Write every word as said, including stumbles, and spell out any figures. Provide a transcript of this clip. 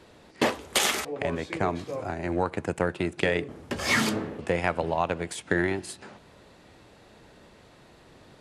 and they come uh, and work at the thirteenth Gate. They have a lot of experience.